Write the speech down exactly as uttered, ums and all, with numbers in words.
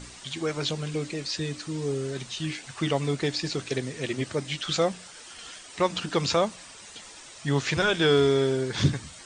Je dis ouais vas-y emmène-le au K F C et tout, euh, elle kiffe. Du coup il l'a emmené au K F C sauf qu'elle aimait, elle aimait pas du tout ça. Plein de trucs comme ça. Et au final, euh...